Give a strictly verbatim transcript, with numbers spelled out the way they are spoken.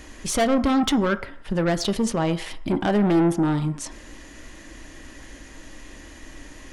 He settled down to work for the rest of his life in other men's mines.